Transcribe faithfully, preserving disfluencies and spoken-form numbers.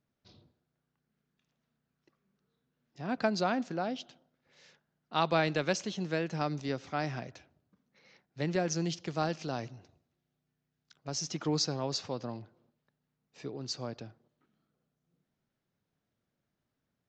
Ja, kann sein, vielleicht. Aber in der westlichen Welt haben wir Freiheit. Wenn wir also nicht Gewalt leiden, was ist die große Herausforderung für uns heute?